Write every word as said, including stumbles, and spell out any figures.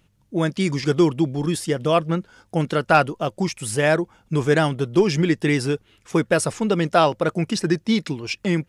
O antigo jogador do Borussia Dortmund, contratado a custo zero no verão de dois mil e treze, foi peça fundamental para a conquista de títulos em